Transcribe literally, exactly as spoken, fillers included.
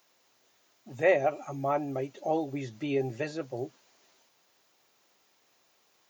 There a man might always be invisible.